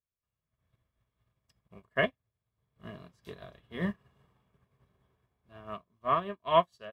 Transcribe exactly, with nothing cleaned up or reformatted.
Okay. All right, let's get out of here. Now, volume offset